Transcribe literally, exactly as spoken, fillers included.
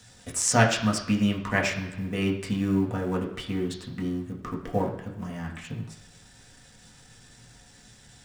And such must be the impression conveyed to you by what appears to be the purport of my actions.